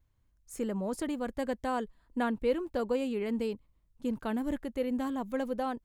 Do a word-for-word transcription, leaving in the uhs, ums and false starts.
சில மோசடி வர்த்தகத்தால் நான் பெரும் தொகையை இழந்தேன். என் கணவருக்குத் தெரிந்தால் அவ்வளவுதான்.